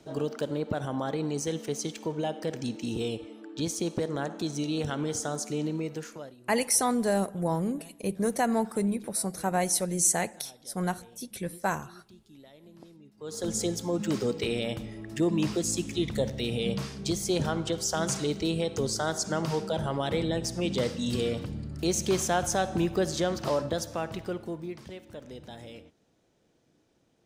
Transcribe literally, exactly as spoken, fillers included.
Growth करने पर हमारे नेज़ल पैसेज को ब्लॉक कर देती है, जिससे फिर नाक के जरिए हमें सांस लेने में दुश्वारी। Alexander Wang est notamment connu pour son travail sur les sacs, son article phare. Mucosal sales मौजूद होते हैं जो म्यूकस सीक्रेट करते हैं, जिससे हम जब सांस लेते हैं तो सांस नम होकर हमारे लंग्स में जाती है। इसके साथ साथ म्यूकस जर्म्स और डस्ट पार्टिकल को भी ट्रैप कर देता है।